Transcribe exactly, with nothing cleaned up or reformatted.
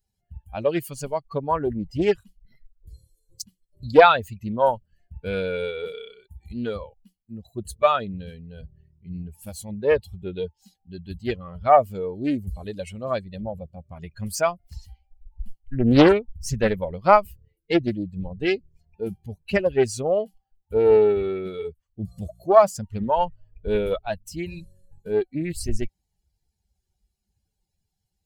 Alors, il faut savoir comment le lui dire. Il y a effectivement euh, une, une chutzpah, une, une, une façon d'être, de, de, de, de dire à un Rav, euh, oui, vous parlez de la Shonara, évidemment, on ne va pas parler comme ça. Le mieux, c'est d'aller voir le Rav et de lui demander euh, pour quelle raison euh, ou pourquoi, simplement, euh, a-t-il euh, eu ces